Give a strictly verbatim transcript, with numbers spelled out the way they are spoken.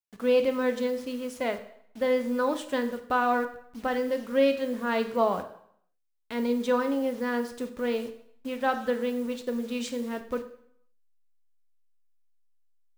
Great emergency, he said. There is no strength or power but in the great and high God. And in joining his hands to pray, he rubbed the ring which the magician had put